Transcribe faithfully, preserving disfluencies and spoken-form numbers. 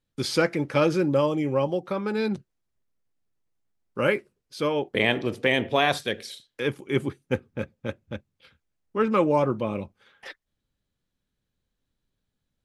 the second cousin, Melanie Rummel, coming in, right? So ban, let's ban plastics. If if we, where's my water bottle?